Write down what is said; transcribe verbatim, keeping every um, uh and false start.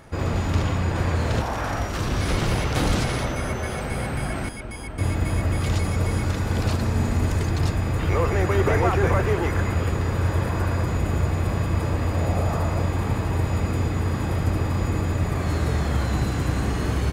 Нужны боеприпасы, противник.